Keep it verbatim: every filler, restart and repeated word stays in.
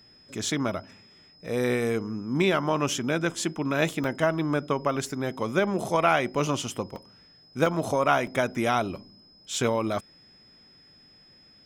και σήμερα ε, μία μόνο συνέντευξη που να έχει να κάνει με το Παλαιστινιακό. Δεν μου χωράει, πώς να σας το πω, δεν μου χωράει κάτι άλλο σε όλα αυτά.